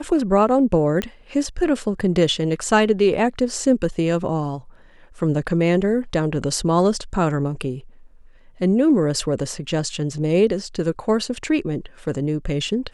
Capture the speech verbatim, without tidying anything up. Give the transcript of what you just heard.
Jeff was brought on board. His pitiful condition excited the active sympathy of all, from the commander down to the smallest powder monkey. And numerous were the suggestions made as to the course of treatment for the new patient.